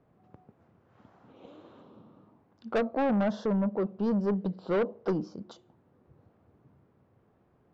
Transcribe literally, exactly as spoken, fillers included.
Какую машину купить за пятьсот тысяч?